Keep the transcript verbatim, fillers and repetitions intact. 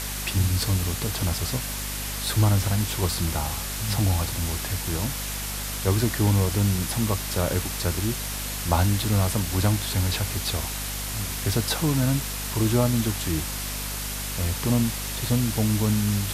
빈손으로 떨쳐나서서 수많은 사람이 죽었습니다. 음. 성공하지도 못했고요. 여기서 교훈을 얻은 선각자, 애국자들이 만주로 나서 무장투쟁을 시작했죠. 음. 그래서 처음에는 부르주아 민족주의 또는 조선 봉건